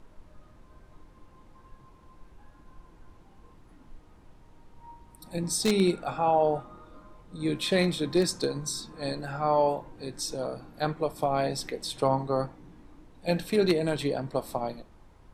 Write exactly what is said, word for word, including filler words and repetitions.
and see how you change the distance and how it uh, amplifies, gets stronger, and feel the energy amplifying it.